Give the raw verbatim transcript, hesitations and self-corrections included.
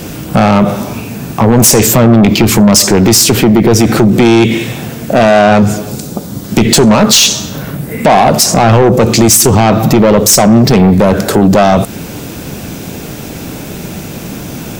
uh, I won't say finding a cure for muscular dystrophy because it could be uh, a bit too much, but I hope at least to have developed something that could uh,